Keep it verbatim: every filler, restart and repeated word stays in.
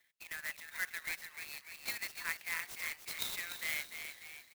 you know, that's part of the reason we, we do this podcast, and to show that